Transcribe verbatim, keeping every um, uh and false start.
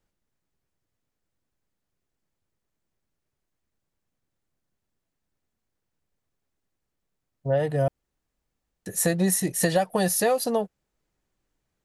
Legal. Você disse, você já conheceu ou você não?